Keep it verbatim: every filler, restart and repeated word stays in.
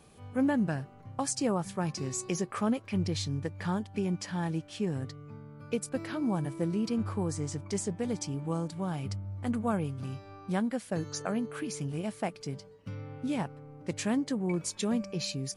Remember, osteoarthritis is a chronic condition that can't be entirely cured. It's become one of the leading causes of disability worldwide, and worryingly, younger folks are increasingly affected. Yep, the trend towards joint issues